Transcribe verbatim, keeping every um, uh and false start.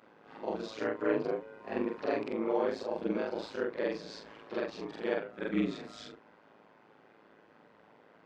of the strip printer and the clanking noise of the metal strip cases clenching together. That means it's